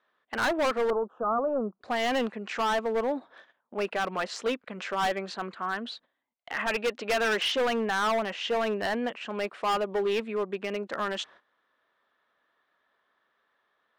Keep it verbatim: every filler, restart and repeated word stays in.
And I work a little, Charlie, and plan and contrive a little. Wake out of my sleep contriving sometimes. How to get together a shilling now and a shilling then that shall make Father believe you are beginning to earn a...